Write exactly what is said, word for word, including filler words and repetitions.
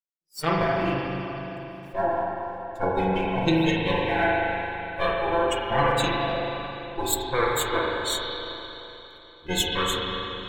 Somebody told him the only thing they had of a large quantity was her experiments. This person